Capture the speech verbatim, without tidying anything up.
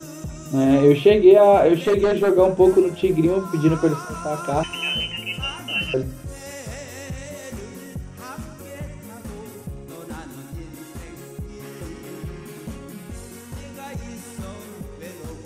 É, eu, cheguei a, eu cheguei a jogar um pouco no Tigrinho, pedindo pra ele soltar a carta.